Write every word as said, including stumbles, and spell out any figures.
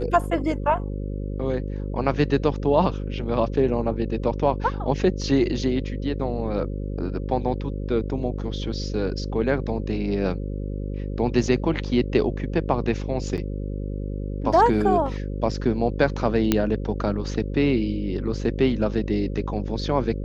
passait vite, hein? Ouais, on avait des dortoirs, je me rappelle, on avait des dortoirs. En fait, j'ai j'ai étudié dans, euh, euh, pendant tout, euh, tout mon cursus euh, scolaire dans des, euh, dans des écoles qui étaient occupées par des Français. Parce que, D'accord. parce que mon père travaillait à l'époque à l'O C P et l'O C P, il avait des, des conventions avec